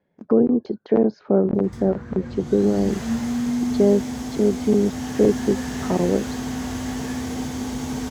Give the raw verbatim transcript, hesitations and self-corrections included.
going to transform himself into the One just to demonstrate his powers.